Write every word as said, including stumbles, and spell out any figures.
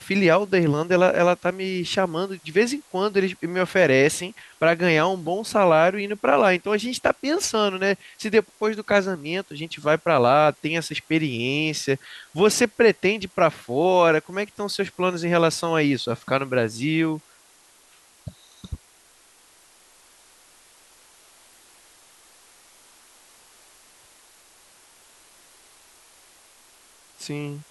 filial da Irlanda, ela, ela tá me chamando, de vez em quando eles me oferecem para ganhar um bom salário indo para lá. Então a gente está pensando, né? Se depois do casamento a gente vai para lá, tem essa experiência, você pretende ir para fora? Como é que estão seus planos em relação a isso? A ficar no Brasil? Sim.